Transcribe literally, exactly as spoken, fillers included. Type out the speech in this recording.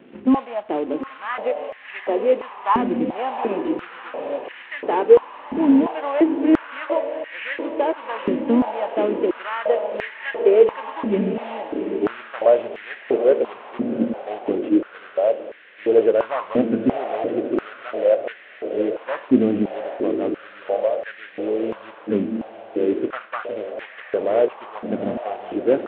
Mobertal da cidade, Secretaria de Estado de Meio Ambiente Sustentável, o número expressivo, resultado da gestão ambiental integrada e estratégica do governo. Mais de cinquenta por cento em quantidade, Minas Gerais avança firmemente a meta de sete milhões de metros quadrados de bioma até dois mil e vinte e seis. Isso faz parte do esforço sistemático e concentração de diversas